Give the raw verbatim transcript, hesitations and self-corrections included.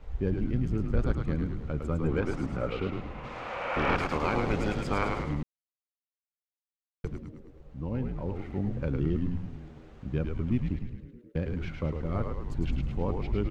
Wer die Insel besser kennt als seine Westentasche, der Restaurantbesitzer neuen Aufschwung erleben, der Politiker, der im Spagat zwischen Fortschritt